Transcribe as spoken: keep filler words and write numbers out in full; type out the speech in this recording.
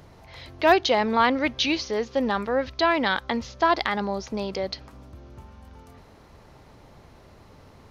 GoGermline reduces the number of donor and stud animals needed.